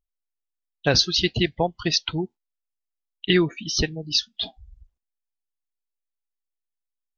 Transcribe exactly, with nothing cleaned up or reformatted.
La société Banpresto est officiellement dissoute.